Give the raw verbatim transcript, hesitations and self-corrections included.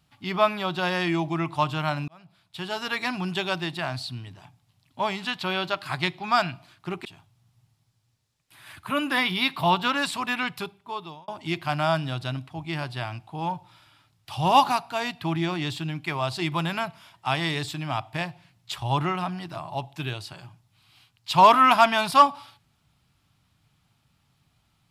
이방 여자의 요구를 거절하는 건 제자들에게는 문제가 되지 않습니다. 어 이제 저 여자 가겠구만 그렇게. 그런데 이 거절의 소리를 듣고도 이 가나안 여자는 포기하지 않고 더 가까이 도리어 예수님께 와서 이번에는 아예 예수님 앞에 절을 합니다. 엎드려서요. 절을 하면서